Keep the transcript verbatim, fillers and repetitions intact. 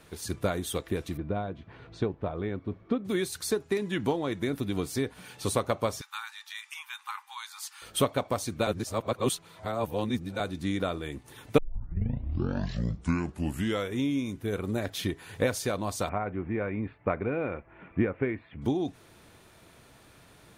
Exercitar aí sua criatividade, seu talento, tudo isso que você tem de bom aí dentro de você, essa sua capacidade de inventar coisas, sua capacidade de a vontade de ir além. Então, um tempo via internet, essa é a nossa rádio, via Instagram, via Facebook.